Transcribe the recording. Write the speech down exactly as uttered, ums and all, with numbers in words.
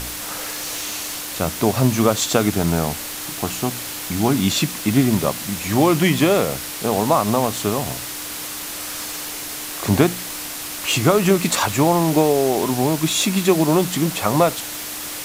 자, 또 한 주가 시작이 됐네요. 벌써 유월 이십일일입니다. 유월도 이제 얼마 안 남았어요. 근데 비가 요즘 이렇게 자주 오는 거를 보면 그 시기적으로는 지금 장마